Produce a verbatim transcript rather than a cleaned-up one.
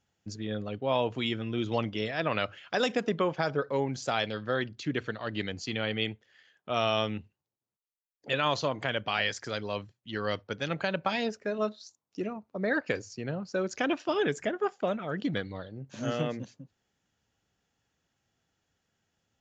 being like, well, if we even lose one game, I don't know. I like that they both have their own side and they're very two different arguments. You know what I mean? Um, and also I'm kind of biased because I love Europe, but then I'm kind of biased because I love, you know, Americas, you know, so it's kind of fun. It's kind of a fun argument, Martin. Um,